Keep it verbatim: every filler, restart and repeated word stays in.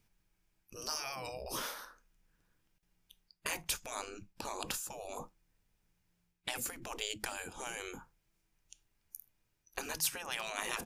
No. Act one, Part four. Everybody go home. And that's really all I have